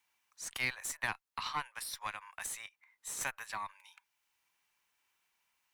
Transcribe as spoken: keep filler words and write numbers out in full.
Scale ꯑꯁꯤꯗ ꯑꯍꯥꯟꯕ ꯁ꯭ꯋꯥꯔꯝ ꯑꯁꯤ ꯁꯗꯖꯥꯝꯅꯤ꯫